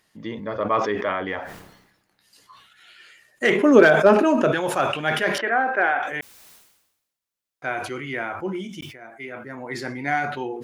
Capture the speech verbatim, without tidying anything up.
di Database Italia. Ecco, allora, l'altra volta abbiamo fatto una chiacchierata eh, teoria politica e abbiamo esaminato